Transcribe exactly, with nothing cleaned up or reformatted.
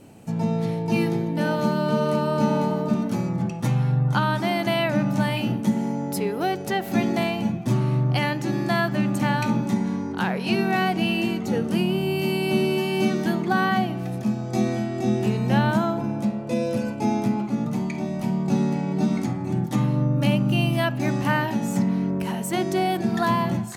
You know, on an airplane to a different name and another town, are you ready to leave the life you know? Making up your past, 'cause it didn't last.